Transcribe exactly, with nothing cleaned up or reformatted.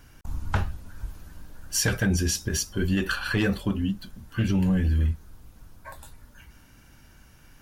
Certaines espèces peuvent y être réintroduites ou plus ou moins élevées.